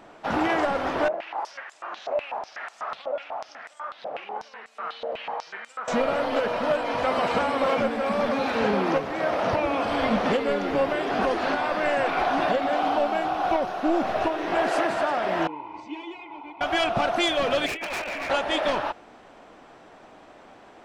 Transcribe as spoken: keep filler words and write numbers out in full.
Se rende cuenta pasada la segundo tiempo, en el momento clave, en el momento justo y necesario. Si hay algo que cambió el partido, lo dijimos hace un ratito.